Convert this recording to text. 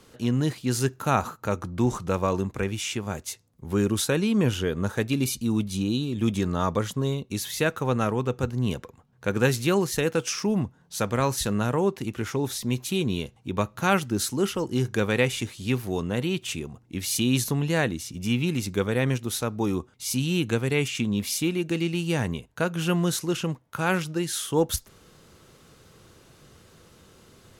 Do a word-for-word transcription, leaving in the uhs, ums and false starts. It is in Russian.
иных языках, как Дух давал им провещевать. В Иерусалиме же находились иудеи, люди набожные, из всякого народа под небом. Когда сделался этот шум, собрался народ и пришел в смятение, ибо каждый слышал их, говорящих его наречием, и все изумлялись и дивились, говоря между собою: «Сии, говорящие, не все ли галилеяне? Как же мы слышим каждый собственный?»